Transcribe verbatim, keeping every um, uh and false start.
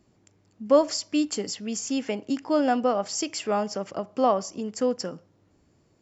both speeches received an equal number of six rounds of applause in total